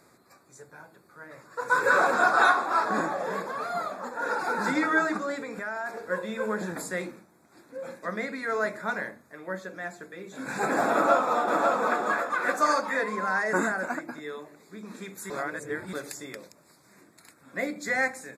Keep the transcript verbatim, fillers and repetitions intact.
He's about to pray. Do you really believe in God, or do you worship Satan? Or maybe you're like Hunter and worship masturbation. It's all good, Eli. It's not a big deal. We can keep seeing on this seal. Nate Jackson.